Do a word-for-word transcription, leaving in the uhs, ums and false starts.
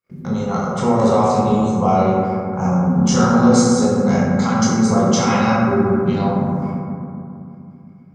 I mean, uh, Tor is often used by um, journalists and, and countries like China who, you know,